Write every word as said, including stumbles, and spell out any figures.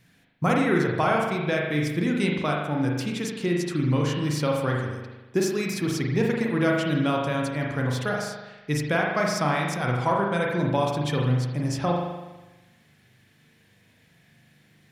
Mighty Ear is a biofeedback-based video game platform that teaches kids to emotionally self-regulate. This leads to a significant reduction in meltdowns and parental stress. It's backed by science out of Harvard Medical and Boston Children's and has helped